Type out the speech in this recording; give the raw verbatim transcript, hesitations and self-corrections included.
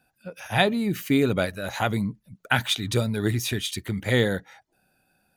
How do you feel about that, having actually done the research to compare